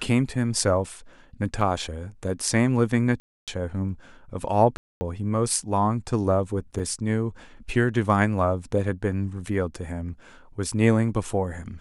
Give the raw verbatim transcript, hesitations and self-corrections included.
came to himself Natasha, that same living Natasha whom of all people he most longed to love with this new, pure divine love that had been revealed to him, was kneeling before him.